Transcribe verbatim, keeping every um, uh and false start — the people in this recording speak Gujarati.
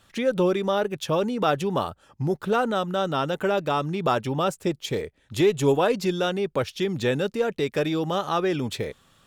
રાષ્ટ્રીય ધોરીમાર્ગ છની બાજુમાં મુખ્લા નામના નાનકડા ગામની બાજુમાં સ્થિત છે, જે જોવાઈ જિલ્લાની પશ્ચિમ જૈનતિયા ટેકરીઓમાં આવેલું છે.